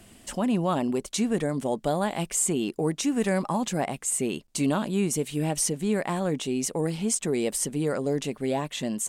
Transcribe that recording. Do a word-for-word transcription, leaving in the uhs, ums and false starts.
twenty-one with Juvederm Volbella X C or Juvederm Ultra X C. Do not use if you have severe allergies or a history of severe allergic reactions.